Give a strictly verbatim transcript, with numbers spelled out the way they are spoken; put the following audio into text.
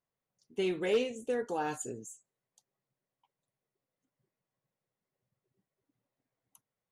They raise their glasses.